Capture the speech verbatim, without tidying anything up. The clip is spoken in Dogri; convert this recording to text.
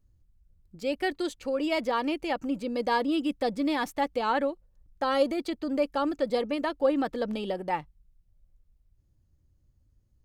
जेकर तुस छोड़ियै जाने ते अपनी जिम्मेदारियें गी तज्जने आस्तै त्यार ओ, तां एह्दे च तुं'दे कम्म तजरबें दा कोई मतलब नेईं लगदा ऐ।